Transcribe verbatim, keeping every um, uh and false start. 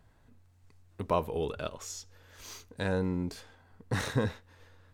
above all else. And